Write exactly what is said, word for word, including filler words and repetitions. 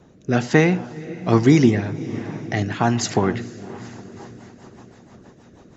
Lafay, Aurelia, and Hansford.